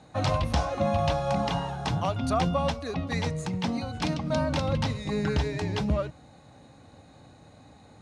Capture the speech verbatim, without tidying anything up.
On top of the beat, you give melody.